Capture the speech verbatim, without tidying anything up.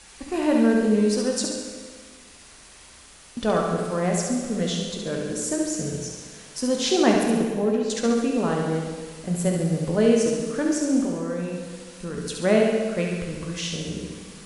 Go ahead and read the news of its dark before asking permission to go to The Simpsons, so that she might see the gorgeous trophy lighted and sending a blaze of crimson glory through its red crepe paper shade.